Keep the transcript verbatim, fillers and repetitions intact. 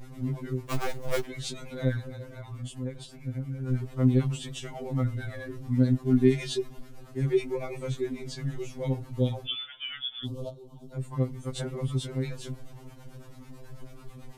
Fra News til Tjov, man, man kunne læse. Jeg ved ikke, hvor mange forskellige interviews, hvor, hvor der fortalte om sig selv hele tiden.